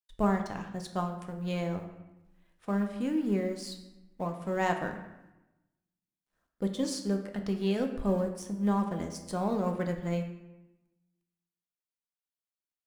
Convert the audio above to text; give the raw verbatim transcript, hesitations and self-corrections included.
Sparta has gone from Yale for a few years or forever. But just look at the Yale poets and novelists all over the place.